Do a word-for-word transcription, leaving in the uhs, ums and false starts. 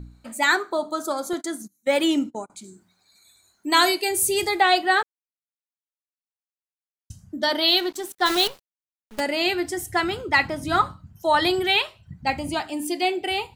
exam purpose also it is very important. Now you can see the diagram. The ray which is coming, the ray which is coming, that is your falling ray, that is your incident ray.